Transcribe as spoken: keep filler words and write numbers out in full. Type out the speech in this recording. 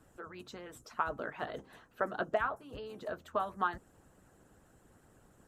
reaches toddlerhood. From about the age of twelve months